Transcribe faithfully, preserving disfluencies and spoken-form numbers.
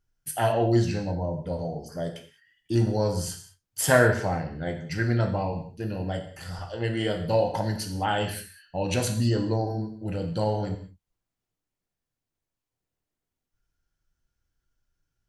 I always dream about dolls. Like it was terrifying. Like dreaming about, you know, like maybe a doll coming to life or just be alone with a doll. And